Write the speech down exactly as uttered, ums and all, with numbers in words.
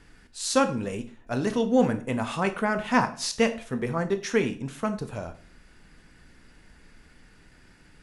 Suddenly, a little woman in a high-crowned hat stepped from behind a tree in front of her.